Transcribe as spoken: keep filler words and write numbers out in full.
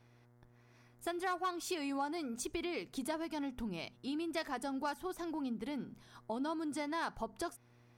산드라 황 시의원은 십일 일 기자회견을 통해 이민자 가정과 소상공인들은 언어 문제나 법적